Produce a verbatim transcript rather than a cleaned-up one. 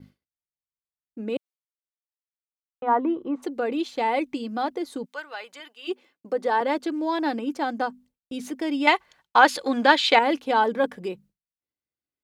में आह्‌ली इस बड़ी शैल टीमा ते सुपरवाइजर गी बजारै च मुहाना नेईं चांह्दा, इस करियै अस उं'दा शैल ख्याल रखगे।